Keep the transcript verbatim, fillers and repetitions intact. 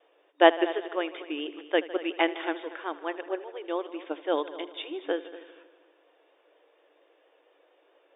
that this is going to be, like, when the end times will come. When, when will we know to be fulfilled? And Jesus